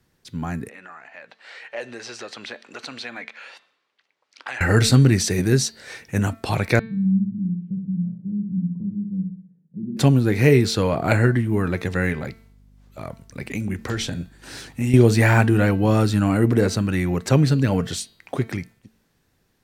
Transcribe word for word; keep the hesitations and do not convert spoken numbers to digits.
mind in our head. And this is that's what I'm saying. That's what I'm saying. Like, I heard somebody say this in a podcast. Told me, like, hey, so I heard you were like a very like um, like angry person. And he goes, yeah, dude, I was. You know, everybody that somebody would tell me something, I would just quickly